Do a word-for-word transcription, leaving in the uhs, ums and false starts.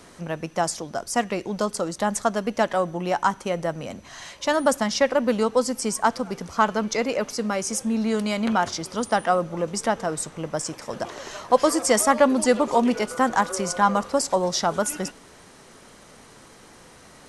მრებით დასრულდა. სერგეი უდელცოვის განცხადებით დაკავებულია ათი ადამიანი. შენობასთან შეყრებილი ოპოზიციის ათობით მხარდამჭერი ექვსი მაისის მილიონიანი მარშის დროს დაკავებულების გათავისუფლებას ითხოვდა. ოპოზიცია საგამოძიებო კომიტეტთან აქციის გამართვას ყოველ შაბათს დღეს